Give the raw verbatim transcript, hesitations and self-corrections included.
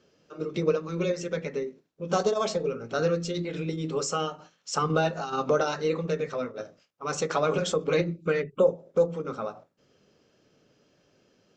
আমি রুটি বললাম, ওইগুলো বেশিরভাগ খেতে। তো তাদের আবার সেগুলো না, তাদের হচ্ছে ইডলি, ধোসা, সাম্বার, আহ, বড়া, এরকম টাইপের খাবার গুলা। আবার সে খাবারগুলো সবগুলোই মানে টক টক পূর্ণ খাবার।